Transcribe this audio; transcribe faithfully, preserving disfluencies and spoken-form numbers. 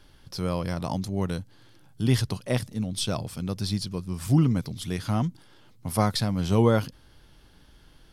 Terwijl ja, de antwoorden liggen toch echt in onszelf. En dat is iets wat we voelen met ons lichaam. Maar vaak zijn we zo erg